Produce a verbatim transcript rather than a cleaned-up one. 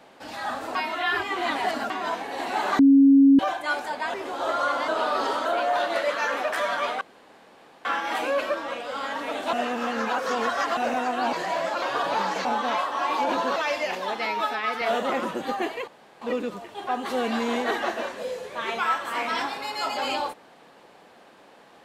แดงซ้ายแดงดูดูความเกินนี้ตายแล้วตายแล้ว